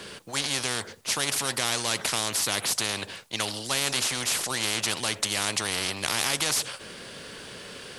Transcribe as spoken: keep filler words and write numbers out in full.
we either trade for a guy like Colin Sexton, you know, land a huge free agent like DeAndre Ayton. I, I guess